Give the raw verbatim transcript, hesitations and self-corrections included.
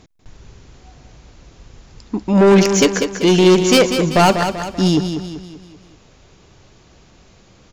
Мультик Леди Баг И.